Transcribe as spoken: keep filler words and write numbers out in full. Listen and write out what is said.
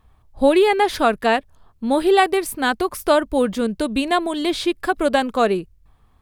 হরিয়ানা সরকার মহিলাদের স্নাতক স্তর পর্যন্ত বিনামূল্যে শিক্ষা প্রদান করে।